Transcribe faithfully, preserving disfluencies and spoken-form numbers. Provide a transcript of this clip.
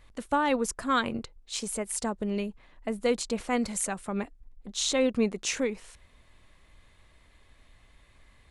"The fire was kind," she said stubbornly, as though to defend herself from it. "It showed me the truth."